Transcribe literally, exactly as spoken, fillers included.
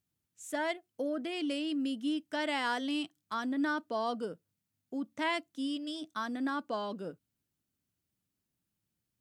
sir ओह्दे लेई मिगी घरै आह्‌लें आह्‌नना पौग उत्थै की निं आह्‌नना पौग